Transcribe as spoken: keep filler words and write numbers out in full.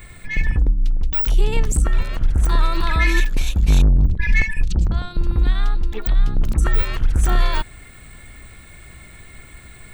Give some um, um, um,